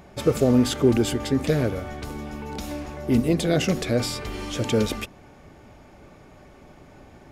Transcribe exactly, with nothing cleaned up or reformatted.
performing school districts in Canada. In international tests such as